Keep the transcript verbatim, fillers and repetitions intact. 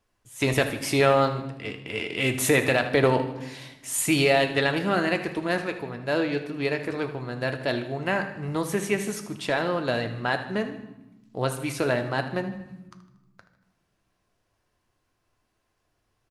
ciencia ficción, e- e- etcétera. Pero si eh, de la misma manera que tú me has recomendado, yo tuviera que recomendarte alguna, no sé si has escuchado la de Mad Men o has visto la de Mad Men.